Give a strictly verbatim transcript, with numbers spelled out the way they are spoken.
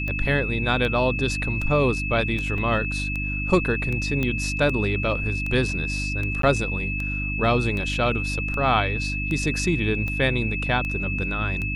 Apparently not at all discomposed by these remarks, Hooker continued steadily about his business, and presently, rousing a shout of surprise, he succeeded in fanning the captain of the nine.